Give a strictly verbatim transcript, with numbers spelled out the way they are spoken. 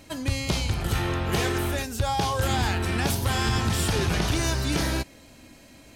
me. Everything's alright, and that's fine. Should I give you